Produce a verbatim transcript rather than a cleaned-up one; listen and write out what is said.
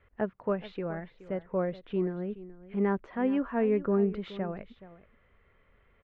"Of course you are," said Horace genially, "and I'll tell you how you're going to show it.